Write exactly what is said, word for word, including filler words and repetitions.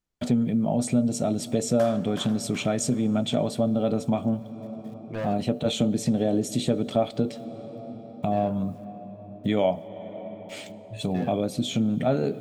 Im, im Ausland ist alles besser und Deutschland ist so scheiße, wie manche Auswanderer das machen. Ja. Äh, ich habe das schon ein bisschen realistischer betrachtet. Ähm, ja, so, aber es ist schon, also